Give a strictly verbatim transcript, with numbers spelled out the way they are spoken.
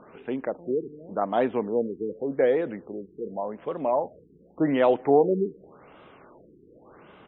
sem carteira, dá mais ou menos essa ideia do emprego formal e informal, quem é autônomo,